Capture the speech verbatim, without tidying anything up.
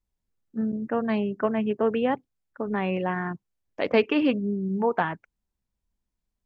Ừm, câu này câu này thì tôi biết. Câu này là tại thấy cái hình mô tả